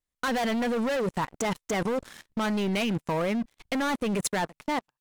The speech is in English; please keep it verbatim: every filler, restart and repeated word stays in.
I've had another row with that deaf devil, my new name for him, and I think it's rather clever.